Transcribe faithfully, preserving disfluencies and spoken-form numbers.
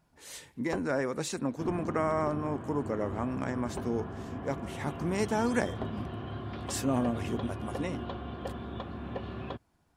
現在私たちの子供からの頃から考えますと約ひゃくメーターぐらい砂浜が広くなってますね。